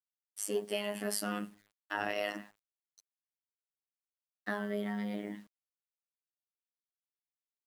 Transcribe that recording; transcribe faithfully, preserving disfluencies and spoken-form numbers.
Sí, tienes razón. A ver. A ver, a ver.